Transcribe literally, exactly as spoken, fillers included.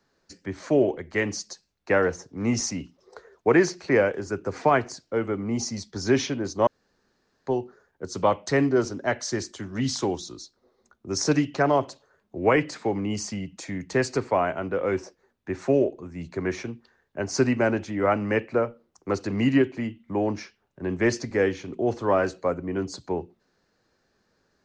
before against Gareth Mnisi. What is clear is that the fight over Mnisi's position is not simple. It's about tenders and access to resources. The city cannot wait for Mnisi to testify under oath before the commission, and City Manager Johan Mettler must immediately launch an investigation authorized by the municipal